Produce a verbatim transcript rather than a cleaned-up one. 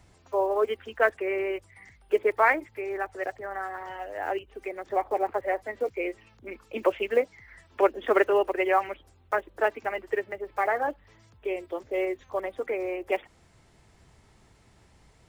Oye, chicas, que, que sepáis que la Federación ha, ha dicho que no se va a jugar la fase de ascenso, que es imposible, por, sobre todo porque llevamos prácticamente tres meses paradas, que entonces con eso que... que